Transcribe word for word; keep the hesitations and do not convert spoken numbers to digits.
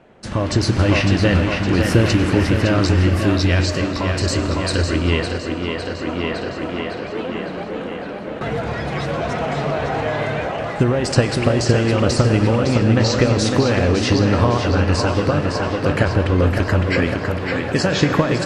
Participation event with thirty to forty thousand enthusiastic participants every year. Every year, every year, every year, every year. The race takes place early on a Sunday morning in Meskel Square, which is in the heart of Addis Ababa, the capital of the country. It's actually quite